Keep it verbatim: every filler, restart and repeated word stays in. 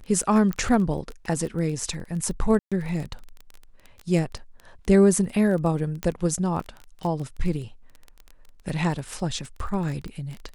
His arm trembled as it raised her and supported her head. Yet there was an air about him that was not all of pity, that had a flush of pride in it.